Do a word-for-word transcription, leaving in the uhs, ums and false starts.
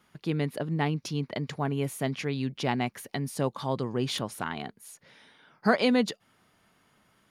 documents of nineteenth and twentieth century eugenics and so-called racial science. Her image